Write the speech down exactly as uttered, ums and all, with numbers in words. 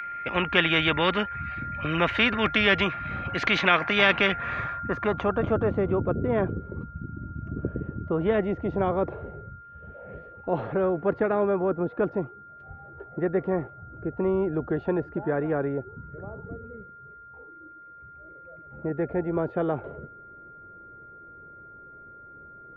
उनके लिए ये बहुत मुफीद बूटी है जी। इसकी शनाख्ती है कि इसके छोटे छोटे से जो पत्ते हैं, तो ये है जी इसकी शनाख्त। और ऊपर चढ़ा हूँ मैं बहुत मुश्किल से। ये देखें कितनी लोकेशन इसकी प्यारी आ रही है। ये देखें जी माशाल्लाह।